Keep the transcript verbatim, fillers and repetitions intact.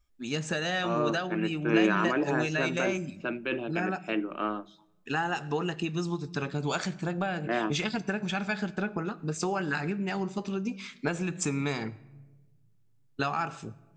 يا سلام، اه ودولي كانت وليلى عملها سامبل وليلاي. سامبلها لا كانت لا حلوة اه. لا لا، بقول لك ايه، بيظبط التراكات. واخر تراك بقى، لا مش اخر تراك، مش عارف اخر تراك ولا لا، بس هو اللي عاجبني اول فتره دي، نزلة سمان، لو عارفه.